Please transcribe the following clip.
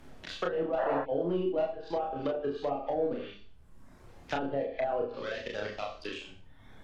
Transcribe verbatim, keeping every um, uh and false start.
spray writing only, left to swap and left to swap only, contact Alex for academic competition.